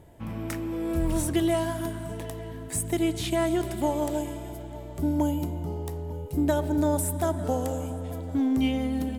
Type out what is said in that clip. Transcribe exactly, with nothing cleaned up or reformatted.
Взгляд встречаю твой, мы давно с тобой не